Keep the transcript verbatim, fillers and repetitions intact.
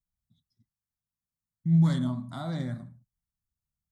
Bueno, a ver.